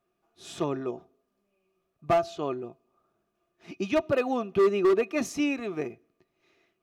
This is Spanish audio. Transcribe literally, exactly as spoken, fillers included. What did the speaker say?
solo. Va solo. Y yo pregunto y digo, ¿de qué sirve